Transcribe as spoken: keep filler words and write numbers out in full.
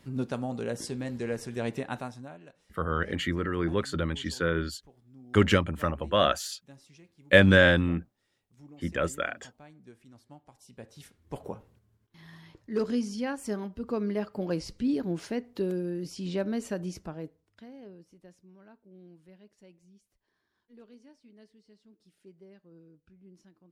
notamment de la semaine de la solidarité internationale. For her, and she literally looks at him and she says, "Go jump in front of a bus." And then he does that. Pourquoi? L'Eurhésia, c'est un peu comme l'air qu'on respire. En fait, euh, si jamais ça disparaîtrait, euh, c'est à ce moment-là qu'on verrait que ça existe. L'Eurhésia, c'est une association qui fédère euh, plus d'une cinquantaine